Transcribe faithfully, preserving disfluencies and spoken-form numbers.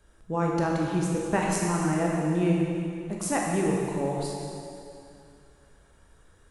Why, Daddy, he's the best man I ever knew. Except you, of course.